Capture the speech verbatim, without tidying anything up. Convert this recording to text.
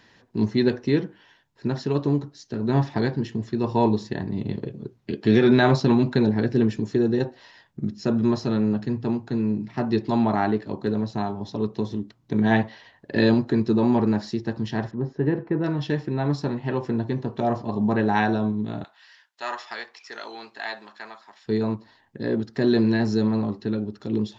مفيدة كتير. في نفس الوقت ممكن تستخدمها في حاجات مش مفيدة خالص يعني. غير انها مثلا ممكن الحاجات اللي مش مفيدة ديت بتسبب مثلا انك انت ممكن حد يتنمر عليك او كده مثلا على وسائل التواصل الاجتماعي. آه، ممكن تدمر نفسيتك مش عارف. بس غير كده انا شايف انها مثلا حلوة في انك انت بتعرف اخبار العالم. آه، بتعرف حاجات كتير اوي وانت قاعد مكانك حرفيا. آه، بتكلم ناس زي ما انا قلت لك، بتكلم